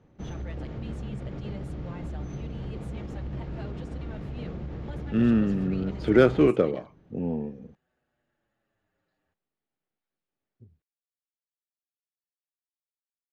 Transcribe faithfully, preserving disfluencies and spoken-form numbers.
Shop brands like Macy's, Adidas, Y S L Beauty, Samsung, Petco, just to name a few. Plus, う membership is free ん、and そりゃ entirely そうだ freedom. わ。うん。